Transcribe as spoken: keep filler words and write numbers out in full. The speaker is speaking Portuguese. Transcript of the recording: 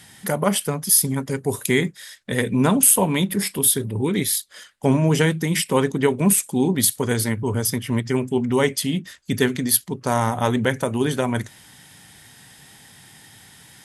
Dá bastante, sim, até porque eh, não somente os torcedores, como já tem histórico de alguns clubes, por exemplo, recentemente tem um clube do Haiti que teve que disputar a Libertadores da América